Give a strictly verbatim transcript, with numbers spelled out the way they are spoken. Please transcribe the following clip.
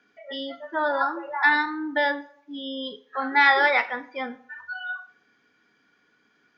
y Sodom han versionado la canción.